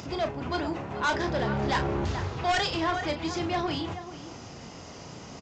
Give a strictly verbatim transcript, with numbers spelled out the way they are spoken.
दिन पूर्व आघात लगी सेप्टिसेमिया